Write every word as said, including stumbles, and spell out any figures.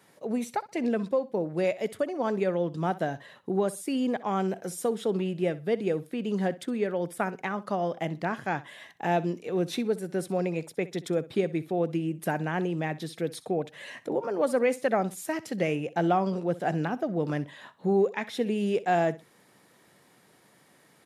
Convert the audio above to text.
We stopped in Limpopo, where a twenty-one-year-old mother was seen on a social media video feeding her two-year-old son alcohol and dacha. Um, was, she was this morning expected to appear before the Tzaneen Magistrates Court. The woman was arrested on Saturday along with another woman who actually... Uh,